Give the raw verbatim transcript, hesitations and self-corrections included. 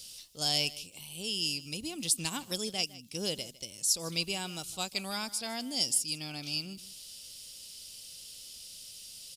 like, hey, maybe I'm just not really that good at this, or maybe I'm a fucking rock star in this, you know what I mean?